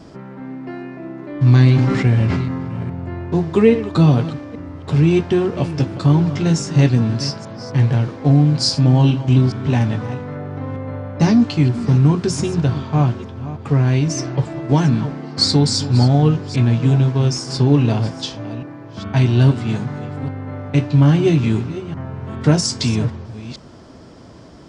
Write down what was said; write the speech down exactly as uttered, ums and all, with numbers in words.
My prayer. O great God, creator of the countless heavens and our own small blue planet, thank you for noticing the heart cries of one so small in a universe so large. I love you, admire you, trust you,